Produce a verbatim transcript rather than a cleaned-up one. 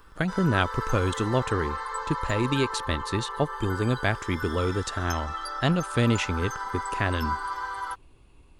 Franklin now proposed a lottery to pay the expenses of building a battery below the tower and of furnishing it with cannon.